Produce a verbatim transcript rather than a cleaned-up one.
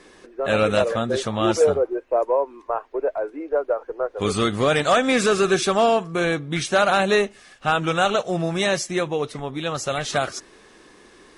ارادتمند شما هستم. رادیو سبا محمود عزیزم در خدمتم. بزرگوارین. آقای میرزازاده شما بیشتر اهل حمل و نقل عمومی هستی یا با اتومبیل مثلا شخصی؟